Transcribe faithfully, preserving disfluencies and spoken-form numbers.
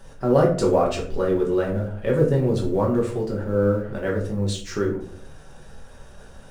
I liked to watch a play with Lena. Everything was wonderful to her, and everything was true.